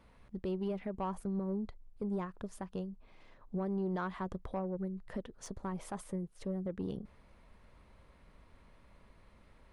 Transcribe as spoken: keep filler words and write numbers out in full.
the baby at her bosom moaned in the act of sucking. One knew not how the poor woman could supply sustenance to another being.